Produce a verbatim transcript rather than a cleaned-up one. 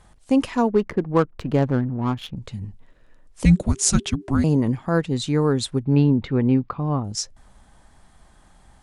Think how we could work together in Washington. Think what such a brain and heart as yours would mean to a new cause.